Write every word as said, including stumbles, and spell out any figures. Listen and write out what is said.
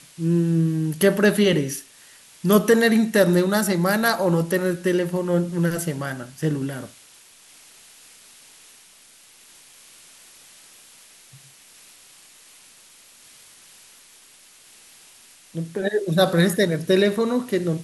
Mm, ¿qué prefieres? ¿No tener internet una semana o no tener teléfono una semana, celular? No pre- O sea, prefieres tener teléfono que no